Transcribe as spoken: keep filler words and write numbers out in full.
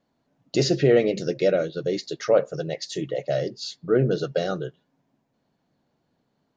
Disappearing into the ghettos of East Detroit for the next two decades, rumors abounded.